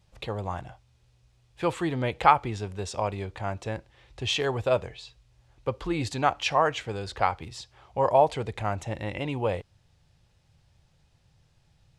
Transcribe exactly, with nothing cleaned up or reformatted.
Carolina. Feel free to make copies of this audio content to share with others, but please do not charge for those copies or alter the content in any way.